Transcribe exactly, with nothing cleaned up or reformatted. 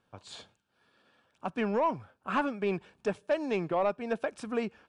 But I've been wrong. I haven't been defending God. I've been effectively